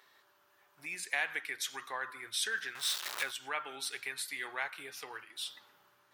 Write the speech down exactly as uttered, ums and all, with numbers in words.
These advocates regard the insurgents as rebels against the Iraqi authorities.